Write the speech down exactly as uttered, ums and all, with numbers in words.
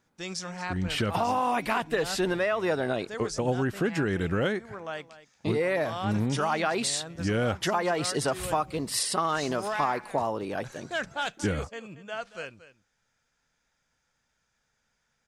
Things are happening. Oh, I got this nothing. in the mail the other night. All refrigerated, happening. right? We were like, yeah. Mm-hmm. Dry ice. Man. Yeah. Dry ice is a fucking sign crap. of high quality, I think. They're not doing yeah. nothing.